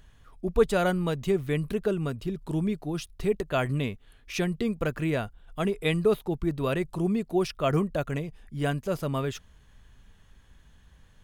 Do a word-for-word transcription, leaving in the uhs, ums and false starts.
उपचारांमध्ये वेंट्रिकलमधील कृमीकोष थेट काढणे, शंटिंग प्रक्रिया आणि अँडोस्कोपीद्वारे कृमीकोष काढून टाकणे यांचा समावेश